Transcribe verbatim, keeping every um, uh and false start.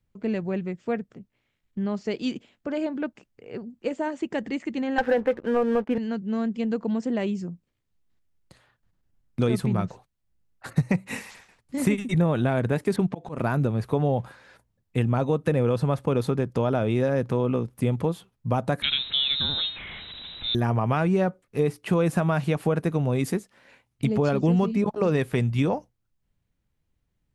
que le vuelve fuerte. No sé. Y, por ejemplo, que- eh, esa cicatriz que tiene en la frente, no, no tiene, no, no entiendo cómo se la hizo. Lo ¿Qué hizo un opinas? mago. Sí, no, la verdad es que es un poco random. Es como el mago tenebroso más poderoso de toda la vida, de todos los tiempos, va a atacar. La mamá había hecho esa magia fuerte, como dices, y El por algún hechizo, sí. motivo lo defendió